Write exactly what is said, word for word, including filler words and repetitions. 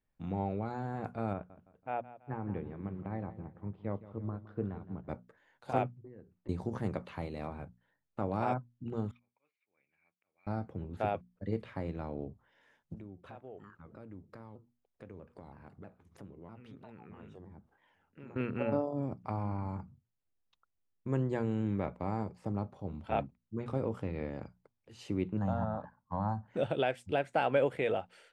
มองว่าเอ่อครับเวียดนามเดี๋ยวนี้มันได้รับนักท่องเที่ยวเพิ่มมากขึ้นนะครับเหมือนแบบค่อนข้างครับที่จะตีคู่แข่งกับไทยแล้วครับแต่ว่าครับเมืองเขาก็สวยนะครับแต่ว่าผมรู้สึกว่าปครับระเทศไทยเราดูพัฒนาครับผมแล้วก็ดูก้าวกระโดดกว่าครับแบบสมมติว่าอืมพี่ออกมาหน่ออืมอืมยใช่ไหมครับมันก็อืมอืมอ่ามันยังแบบว่าสำหรับผมผมครับไม่ค่อยโอเคกับชีวิตในอ่า หาดเพราะว่า ไลฟ์ไลฟ์สไตล์ไม่โอเคเหรอ